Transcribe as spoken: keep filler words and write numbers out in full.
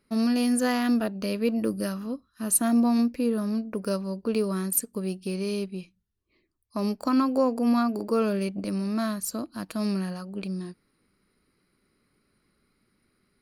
Omulenzi ayambadde ebiddugavu asamba omupiira omuddugavu oguli wansi ku bigere bye. Omukono gwe ogumu agugololedde mu maaso ate omulala guli mabega.